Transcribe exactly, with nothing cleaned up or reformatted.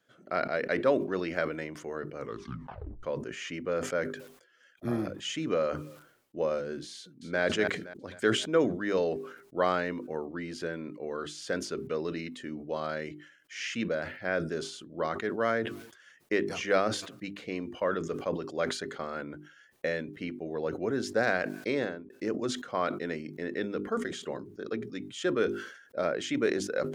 I, I, I don't really have a name for it, but it's called the Shiba effect. Mm. Uh, Shiba was magic. Like there's no real rhyme or reason or sensibility to why Shiba had this rocket ride. It yeah. just became part of the public lexicon, and people were like, "What is that?" And it was caught in a in, in the perfect storm. Like the Shiba, uh, Shiba is a